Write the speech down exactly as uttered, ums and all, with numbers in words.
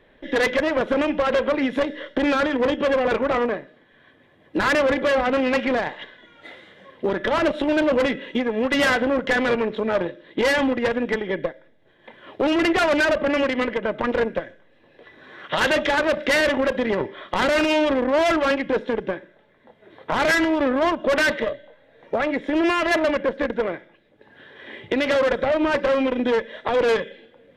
திரைக்கதை, வசனம், பாடல்கள், இசை, பின்னாளில் ஒளிப்பதிவாளர் கூட அவனு. நானே ஒளிப்பதிவாளர் நினைக்கல. ஒரு கால சூழ்நிலை ஒளி இது முடியாதுன்னு ஒரு கேமராமேன் சொன்னாரு. ஏன் முடியாதுன்னு கேள்வி கேட்டேன். உன் முடிஞ்சா உன்னால பண்ண முடியுமான்னு கேட்டேன். பண்றேன்ட்ட. அதுக்காக கேர் கூட தெரியும். அறுநூறு ரோல் வாங்கி டெஸ்ட் எடுத்தேன். அறுநூறு ரோல் கொடாக்கு வாங்கி சினிமாவே நம்ம டெஸ்ட் எடுத்துவேன். இன்னைக்கு அவரோட தவமா தவம் இருந்து அவரு